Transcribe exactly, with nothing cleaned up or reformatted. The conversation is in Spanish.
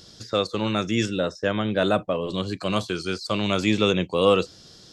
Esas son unas islas, se llaman Galápagos, no sé si conoces, es- son unas islas en Ecuador.